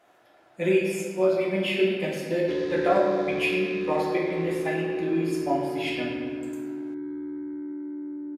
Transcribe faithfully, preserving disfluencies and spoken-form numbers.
Reeves was eventually considered the top pitching prospect in the Saint Louis farm system.